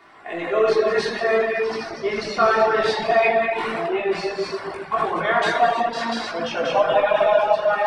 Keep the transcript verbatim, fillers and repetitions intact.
And it goes in this tank. Inside this tank is a couple of air stones, which are something I got tonight.